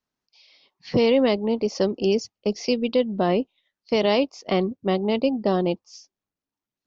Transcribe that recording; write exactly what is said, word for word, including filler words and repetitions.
Ferrimagnetism is exhibited by ferrites and magnetic garnets.